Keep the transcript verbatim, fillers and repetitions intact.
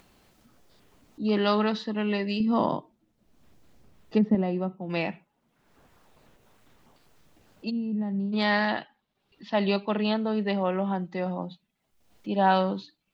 Y el ogro solo le dijo que se la iba a comer. Y la niña salió corriendo y dejó los anteojos tirados